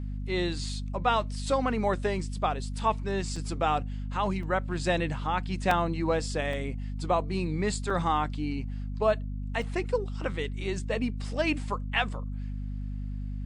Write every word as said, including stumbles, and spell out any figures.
is about so many more things. It's about his toughness. It's about how he represented Hockeytown, U S A. It's about being Mister Hockey. But I think a lot of it is that he played forever.